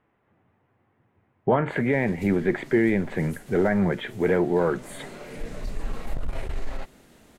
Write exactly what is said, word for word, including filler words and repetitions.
Once again he was experiencing the language without words.